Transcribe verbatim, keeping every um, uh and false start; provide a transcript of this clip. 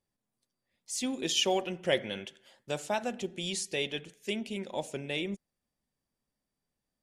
Sue is short and pregnant. The father-to-be stated thinking of a name